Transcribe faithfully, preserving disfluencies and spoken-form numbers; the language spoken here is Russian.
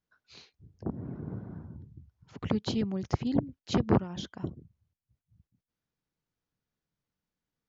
включи мультфильм чебурашка